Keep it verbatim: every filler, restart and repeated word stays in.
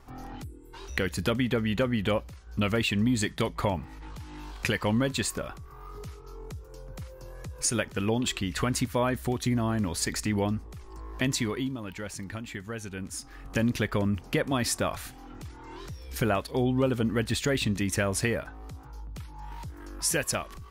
Go to w w w dot novation music dot com. Click on Register. Select the launch key twenty-five, forty-nine or sixty-one. Enter your email address and country of residence, then click on Get My Stuff. Fill out all relevant registration details here. Setup.